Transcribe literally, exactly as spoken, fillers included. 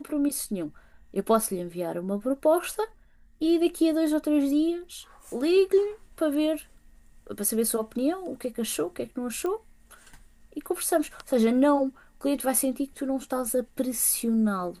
compromisso nenhum. Eu posso lhe enviar uma proposta e daqui a dois ou três dias ligo-lhe para ver, para saber a sua opinião, o que é que achou, o que é que não achou e conversamos. Ou seja, não, o cliente vai sentir que tu não estás a pressioná-lo.